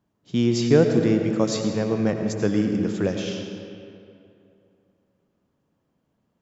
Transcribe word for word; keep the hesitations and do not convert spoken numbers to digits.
He is here today because he never met Mister Lee in the flesh.